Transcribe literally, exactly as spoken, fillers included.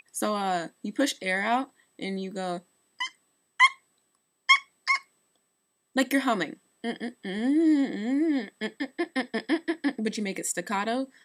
So uh, you push air out and you go like you're humming, but you make it staccato.